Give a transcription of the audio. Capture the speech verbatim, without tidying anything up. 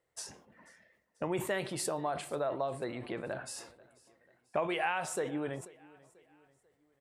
And we thank you so much for that love that you've given us. God, we ask that you would